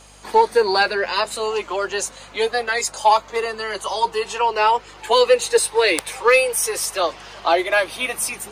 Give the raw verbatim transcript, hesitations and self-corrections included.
Quilted leather, absolutely gorgeous. You have that nice cockpit in there. It's all digital now. twelve inch display, train system. Uh, you're gonna have heated seats.